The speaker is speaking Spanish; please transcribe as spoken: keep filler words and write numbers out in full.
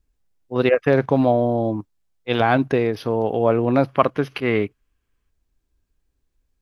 Podría ser como el antes o, o algunas partes que,